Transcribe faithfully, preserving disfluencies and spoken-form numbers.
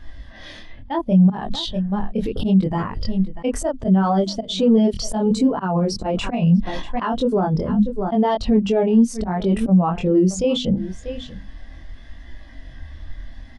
Nothing much, Nothing much, if it came to that, came to that, except the knowledge that she lived some two hours by train, by train out of London, out of London, and that her journey started from Waterloo Station.